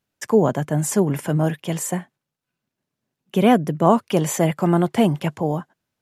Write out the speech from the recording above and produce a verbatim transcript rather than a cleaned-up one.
skådat en solförmörkelse. Gräddbakelser kom man att tänka på